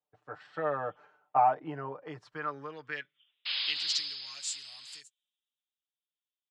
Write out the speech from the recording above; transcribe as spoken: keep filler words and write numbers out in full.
For sure. Uh, you know, it's been a little bit interesting to watch. You know, I'm fifty.